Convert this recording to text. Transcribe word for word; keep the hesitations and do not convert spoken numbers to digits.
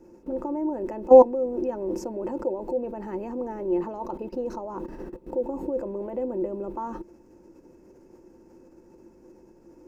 มันก็ไม่เหมือนกันเพราะว่ามึงอย่างสมมุติถ้าเกิดว่ากูมีปัญหาที่ทำงานอย่างเงี้ยทะเลาะกับพี่ๆเขาอะกูก็คุยกับมึงไม่ได้เหมือนเดิมแล้วป่ะ